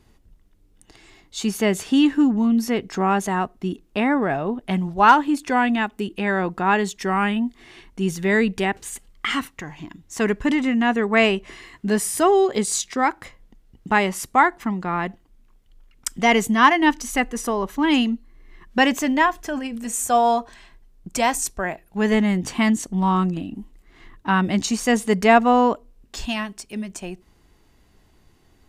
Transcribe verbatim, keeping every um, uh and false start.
She says, he who wounds it draws out the arrow. And while he's drawing out the arrow, God is drawing these very depths after him. So to put it another way, the soul is struck by a spark from God. That is not enough to set the soul aflame, but it's enough to leave the soul desperate with an intense longing. Um, and she says the devil can't imitate